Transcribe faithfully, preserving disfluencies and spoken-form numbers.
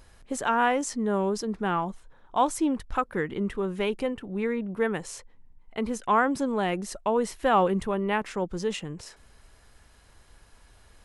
His eyes, nose, and mouth all seemed puckered into a vacant, wearied grimace, and his arms and legs always fell into unnatural positions.